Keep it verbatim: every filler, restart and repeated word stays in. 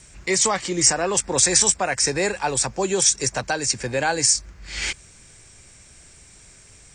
Eso agilizará los procesos para acceder a los apoyos estatales y federales.